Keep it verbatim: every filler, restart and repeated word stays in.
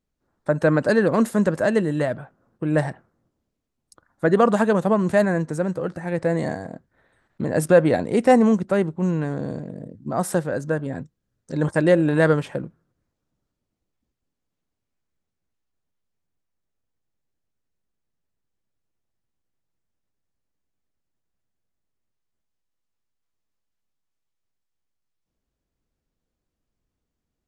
فانت لما تقلل العنف فانت بتقلل اللعبه كلها. فدي برضو حاجه طبعا فعلا، انت زي ما انت قلت حاجه تانية من اسباب. يعني ايه تاني ممكن طيب يكون آه، مأثر في الاسباب يعني اللي مخليها اللعبه مش حلوه؟